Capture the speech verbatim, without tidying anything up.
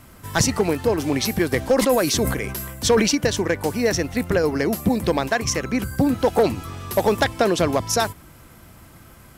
así como en todos los municipios de Córdoba y Sucre. Solicita sus recogidas en w w w punto mandar y servir punto com o contáctanos al WhatsApp